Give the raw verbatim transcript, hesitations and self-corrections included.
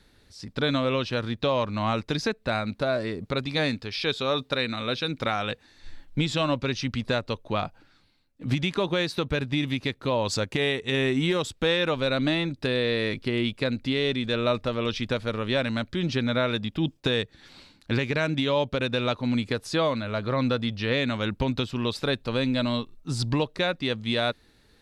Sì, treno veloce al ritorno, altri settanta, e praticamente sceso dal treno alla centrale mi sono precipitato qua. Vi dico questo per dirvi che cosa? Che eh, io spero veramente che i cantieri dell'alta velocità ferroviaria, ma più in generale di tutte le grandi opere della comunicazione, la Gronda di Genova, il ponte sullo Stretto, vengano sbloccati e avviati